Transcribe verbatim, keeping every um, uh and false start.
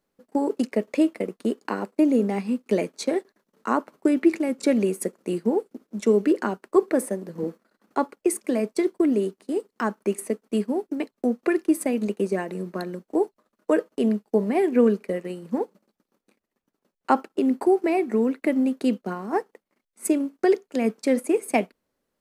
को इकट्ठे करके आपने लेना है क्लेचर। आप कोई भी क्लेचर ले सकते हो जो भी आपको पसंद हो। अब इस क्लेचर को लेके आप देख सकते हो मैं ऊपर की साइड लेके जा रही हूँ बालों को और इनको मैं रोल कर रही हूँ। अब इनको मैं रोल करने के बाद सिंपल क्लेचर से सेट